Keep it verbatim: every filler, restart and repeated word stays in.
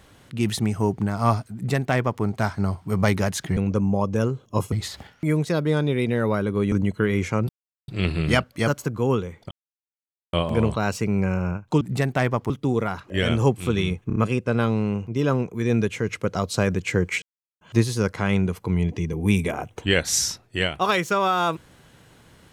gives me hope na ah, diyan tayo papunta, no? By God's grace. Yung the model of race. Yung sinabi nga ni Rainer a while ago, yung new creation. Mm-hmm. Yep, yep. That's the goal eh. Oo. Ganong klaseng uh, kult- diyan tayo papultura. Yeah. And hopefully, mm-hmm. makita ng, hindi lang within the church but outside the church, this is the kind of community that we got. Yes, yeah. Okay, so, um,